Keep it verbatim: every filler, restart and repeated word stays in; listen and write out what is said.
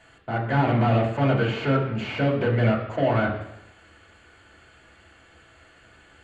I got him by the front of his shirt and shoved him in a corner.